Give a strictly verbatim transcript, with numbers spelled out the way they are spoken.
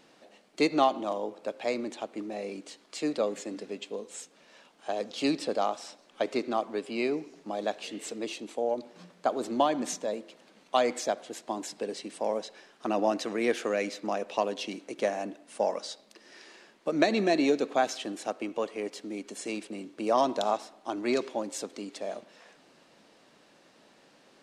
did not know that payment had been made to those individuals. Uh, due to that, I did not review my election submission form. That was my mistake. I accept responsibility for it, and I want to reiterate my apology again for it. But many, many other questions have been put here to me this evening, beyond that, on real points of detail.